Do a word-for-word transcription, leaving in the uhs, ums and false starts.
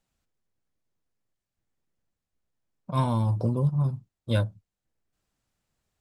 Ờ, cũng đúng không? Dạ.